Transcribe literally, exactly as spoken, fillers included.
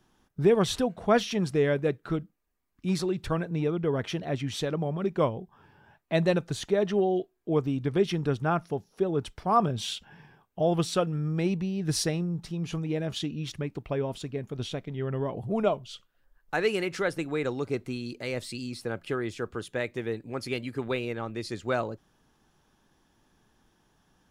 there are still questions there that could easily turn it in the other direction, as you said a moment ago. And then if the schedule or the division does not fulfill its promise, all of a sudden maybe the same teams from the N F C East make the playoffs again for the second year in a row. Who knows? I think an interesting way to look at the A F C East, and I'm curious your perspective, and once again, you could weigh in on this as well.